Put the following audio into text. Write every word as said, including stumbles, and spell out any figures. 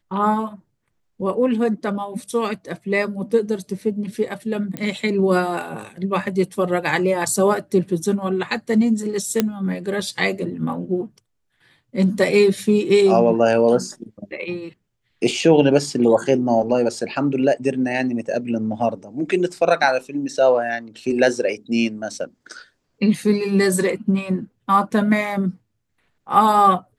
اه، واقول هو انت موسوعة افلام وتقدر تفيدني في افلام ايه حلوة الواحد يتفرج عليها، سواء التلفزيون ولا حتى ننزل السينما، ما يجراش حاجة اللي موجود. انت ايه في ايه اه والله، هو بس ولا ايه؟ الشغل بس اللي واخدنا والله، بس الحمد لله قدرنا يعني نتقابل النهارده، ممكن نتفرج على فيلم سوا، يعني الفيل الازرق اتنين مثلا. الفيل الازرق اتنين، اه تمام. اه